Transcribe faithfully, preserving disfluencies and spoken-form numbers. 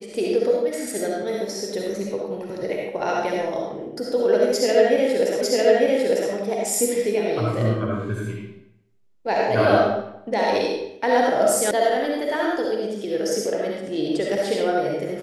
Sì, dopo questo secondo me questo gioco si può concludere qua. Abbiamo tutto quello che c'era da dire, ce lo siamo, c'era da dire, ce lo siamo chiesti praticamente. Assolutamente sì. Guarda, Dai, io dai, alla prossima, da veramente tanto, quindi ti chiederò sicuramente di giocarci nuovamente.